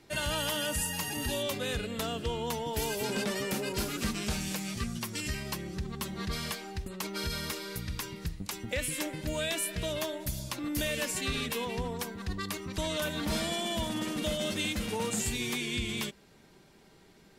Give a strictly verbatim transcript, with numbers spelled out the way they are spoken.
Gobernador. Es un puesto merecido, todo el mundo dijo sí.